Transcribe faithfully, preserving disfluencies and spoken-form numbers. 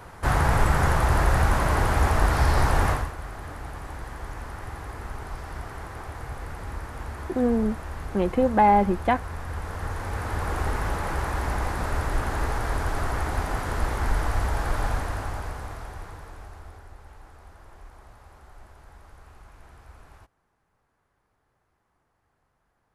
Ừ, ngày thứ ba thì chắc